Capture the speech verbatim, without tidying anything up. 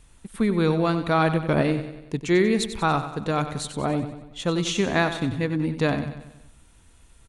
If we will one guide obey, the dreariest path the darkest way shall issue out in heavenly day.